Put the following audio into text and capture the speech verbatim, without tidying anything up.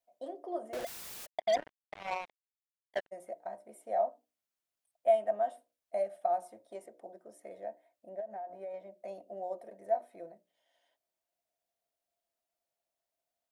Inclusive, a inteligência artificial é ainda mais é, fácil que esse público seja enganado. E aí a gente tem um outro desafio, né?